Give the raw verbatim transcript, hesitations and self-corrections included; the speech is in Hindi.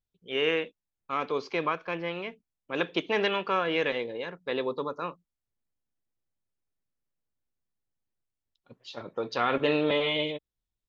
ये, हाँ तो उसके बाद कहाँ जाएंगे? मतलब कितने दिनों का ये रहेगा यार, पहले वो तो बताओ। अच्छा, तो चार दिन में